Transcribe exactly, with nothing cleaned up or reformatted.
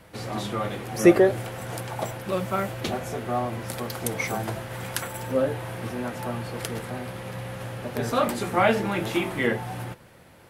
Destroyed it. Secret? Load fire. That's the problem. It's supposed to be a fire. What? Isn't that supposed to be a fire? It's not surprisingly cheap here.